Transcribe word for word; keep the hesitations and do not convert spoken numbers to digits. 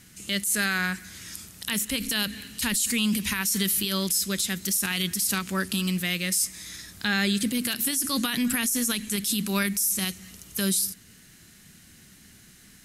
It's, uh, I've picked up touchscreen capacitive fields, which have decided to stop working in Vegas. Uh, you can pick up physical button presses like the keyboards that those